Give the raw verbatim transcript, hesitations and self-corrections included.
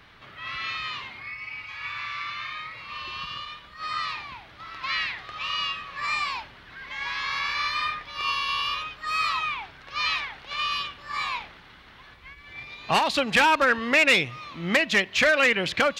Awesome jobber, mini midget cheerleaders, coach.